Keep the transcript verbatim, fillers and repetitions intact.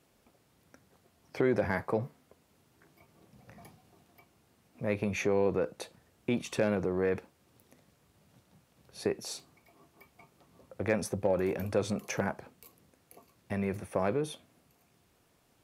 through the hackle, making sure that each turn of the rib sits against the body and doesn't trap any of the fibres.